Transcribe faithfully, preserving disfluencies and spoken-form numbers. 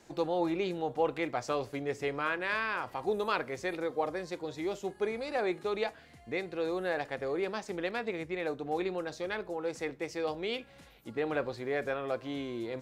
Automovilismo, porque el pasado fin de semana Facundo Márquez, el riocuartense, consiguió su primera victoria dentro de una de las categorías más emblemáticas que tiene el automovilismo nacional, como lo es el T C dos mil, y tenemos la posibilidad de tenerlo aquí en